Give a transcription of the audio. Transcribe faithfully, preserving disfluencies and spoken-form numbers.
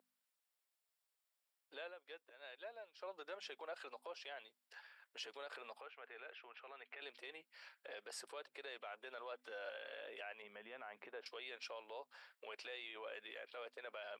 لا لا بجد انا لا لا ان شاء الله ده, ده مش هيكون اخر نقاش يعني، مش هيكون اخر نقاش ما تقلقش، وان شاء الله نتكلم تاني آه، بس في وقت كده يبقى عندنا الوقت آه، يعني مليان عن كده شويه ان شاء الله، وتلاقي وقت يعني تلاقي وقتنا بقى